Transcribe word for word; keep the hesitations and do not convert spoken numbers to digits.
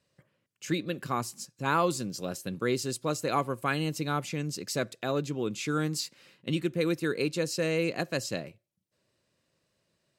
Treatment costs thousands less than braces, plus they offer financing options, accept eligible insurance, and you could pay with your H S A, F S A.